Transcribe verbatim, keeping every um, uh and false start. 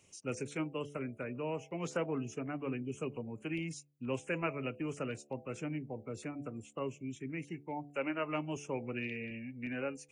la sección dos treinta y dos, cómo está evolucionando la industria automotriz, los temas relativos a la exportación e importación entre los Estados Unidos y México. También hablamos sobre minerales